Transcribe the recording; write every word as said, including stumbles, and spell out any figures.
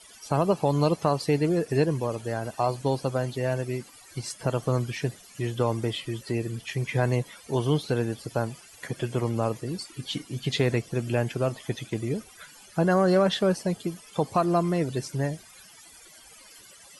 Sana da fonları tavsiye edebilir, ederim bu arada yani. Az da olsa bence yani bir hisse tarafını düşün. yüzde on beş, yüzde yirmi. Çünkü hani uzun süredir zaten kötü durumlardayız. İki, iki çeyrektir bilançolar da kötü geliyor. Hani ama yavaş yavaş sanki toparlanma evresine